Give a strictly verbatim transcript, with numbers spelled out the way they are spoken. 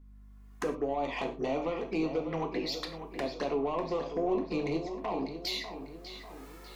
The boy had never even noticed that there was a hole in his pouch.